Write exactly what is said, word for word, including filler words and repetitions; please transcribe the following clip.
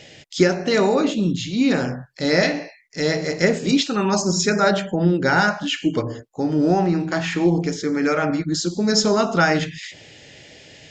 que até hoje em dia é, é, é vista na nossa sociedade como um gato, desculpa, como um homem, um cachorro que é seu melhor amigo. Isso começou lá atrás.